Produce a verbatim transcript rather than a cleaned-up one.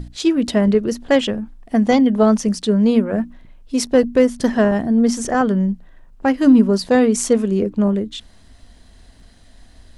She returned it with pleasure, and then advancing still nearer, he spoke both to her and Missus Allen, by whom he was very civilly acknowledged.